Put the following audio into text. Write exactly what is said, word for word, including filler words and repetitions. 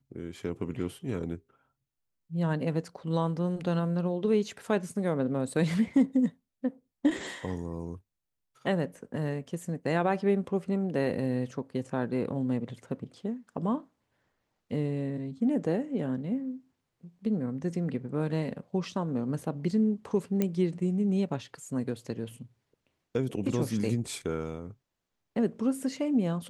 e, şey yapabiliyorsun yani. Yani evet kullandığım dönemler oldu ve hiçbir faydasını görmedim öyle söyleyeyim. Allah Allah. Evet, e, kesinlikle. Ya belki benim profilim de e, çok yeterli olmayabilir tabii ki. Ama e, yine de yani bilmiyorum dediğim gibi böyle hoşlanmıyorum. Mesela birinin profiline girdiğini niye başkasına gösteriyorsun? Evet, o Hiç biraz hoş değil. ilginç ya. Evet, burası şey mi ya?